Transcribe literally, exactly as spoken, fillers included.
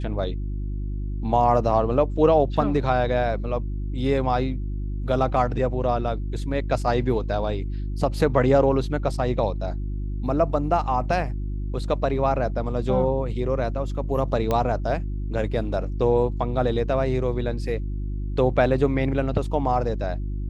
Action भाई, मार धाड़, मतलब पूरा अच्छा। ओपन दिखाया गया है, मतलब ये भाई गला काट दिया पूरा अलग। इसमें एक कसाई भी होता है भाई, सबसे बढ़िया रोल उसमें कसाई का होता है। मतलब बंदा आता है, उसका परिवार रहता है, मतलब जो हाँ हीरो रहता है उसका पूरा परिवार रहता है घर के अंदर, तो पंगा ले लेता है भाई हीरो विलन से। तो पहले जो मेन विलन होता है उसको मार देता है,